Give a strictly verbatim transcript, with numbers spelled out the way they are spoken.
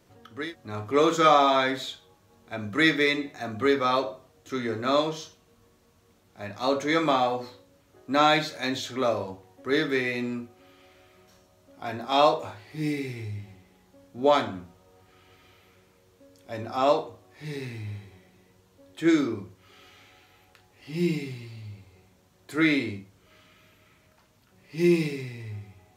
Breathe. Now close your eyes and breathe in and breathe out through your nose and out through your mouth. Nice and slow. Breathe in and out. One. And out. Two. Three.